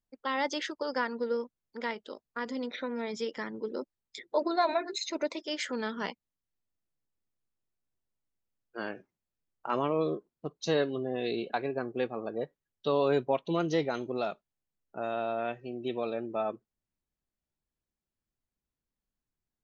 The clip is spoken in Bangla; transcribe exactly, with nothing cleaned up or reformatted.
তারা যে সকল গানগুলো গাইতো, আধুনিক সময়ের যে গানগুলো, ওগুলো আমার হচ্ছে ছোট থেকেই শোনা হয়। হ্যাঁ, আমারও হচ্ছে মানে এই আগের গানগুলোই ভালো লাগে। তো এই বর্তমান যে গানগুলা আহ হিন্দি বলেন বা